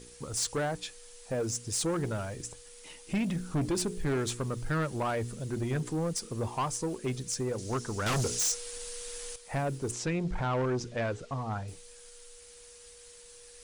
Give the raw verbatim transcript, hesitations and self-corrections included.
a scratch has disorganized. He who disappears from apparent life under the influence of the hostile agency at work around us had the same powers as I.